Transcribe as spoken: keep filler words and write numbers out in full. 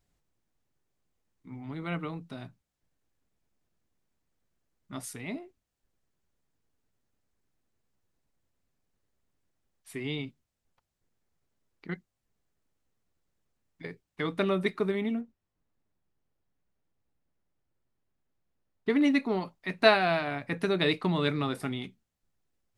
Muy buena pregunta. No sé. Sí. ¿Qué- ¿Te, te gustan los discos de vinilo? ¿Qué venís de como esta, este tocadisco moderno de Sony?